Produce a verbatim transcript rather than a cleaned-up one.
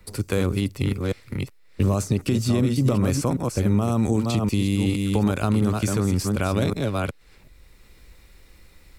Vlastne keď jem iba mäso, tak mám určitý pomer aminokyselín v strave